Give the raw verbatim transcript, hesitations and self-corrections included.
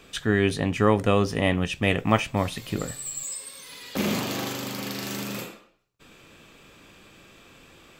screws and drove those in, which made it much more secure.